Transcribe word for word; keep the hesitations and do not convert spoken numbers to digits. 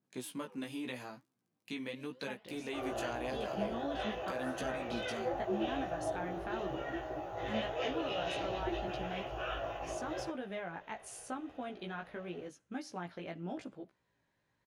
ਕਿਸਮਤ ਨਹੀਂ ਰਿਹਾ ਕਿ ਮੈਨੂੰ ਤਰੱਕੀ ਲਈ ਵਿਚਾਰਿਆ ਜਾਵੇ। ਕਰਮਚਾਰੀ ਦੂਜਾ, none of us are infallible and that all of us are likely to make some sort of error at some point in our careers, most likely at multiple